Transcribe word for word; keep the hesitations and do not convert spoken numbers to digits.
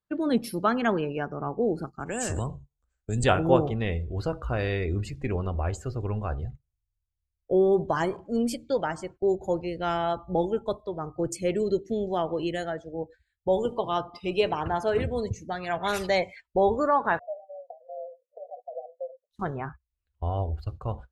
일본의 주방이라고 얘기하더라고, 오사카를. 주방? 왠지 알 것 어, 같긴 해. 오사카의 음식들이 워낙 맛있어서 그런 거 아니야? 어, 마, 음식도 맛있고, 거기가 먹을 것도 많고, 재료도 풍부하고, 이래가지고, 먹을 거가 되게 많아서 일본의 주방이라고 하는데, 먹으러 갈 거면 추천이야. 아, 오사카.